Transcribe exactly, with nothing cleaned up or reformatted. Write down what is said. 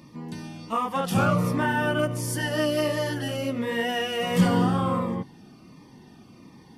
of a twelfth-man at silly maid.